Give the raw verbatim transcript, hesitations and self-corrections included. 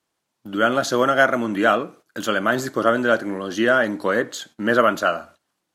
Durant la Segona Guerra Mundial, els alemanys disposaven de la tecnologia en coets més avançada.